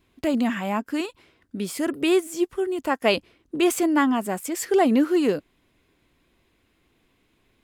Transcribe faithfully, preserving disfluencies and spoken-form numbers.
फोथायनो हायाखै बिसोर बे जिफोरनि थाखाय बेसेन नाङाजासे सोलायनो होयो!